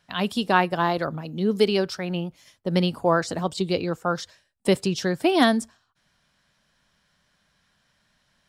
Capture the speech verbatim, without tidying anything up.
Ikigai Guide or my new video training, the mini course that helps you get your first fifty true fans,